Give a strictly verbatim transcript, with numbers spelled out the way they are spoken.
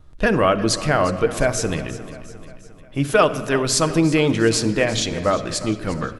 Penrod was cowed but fascinated. He felt that there was something dangerous and dashing about this newcomer.